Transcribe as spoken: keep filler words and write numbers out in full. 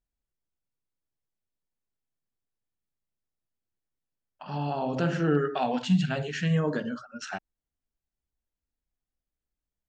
哦，但是啊，我听起来您声音，我感觉可能才